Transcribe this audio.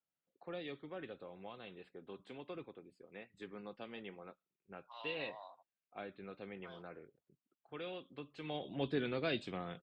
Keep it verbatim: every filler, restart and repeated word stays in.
これは欲張りだとは思わないんですけど、どっちも取ることですよね。自分のためにもな、なって、あ相手のためにあ、はい。もなる。これをどっちも持てるのが一番